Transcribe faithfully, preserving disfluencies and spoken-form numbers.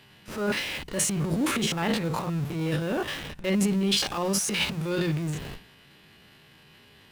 dass sie beruflich weitergekommen wäre, wenn sie nicht aussehen würde wie sie.